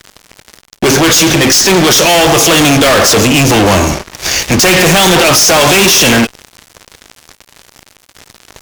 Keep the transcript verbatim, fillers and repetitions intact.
with which you can extinguish all the flaming darts of the evil one. And take the helmet of salvation and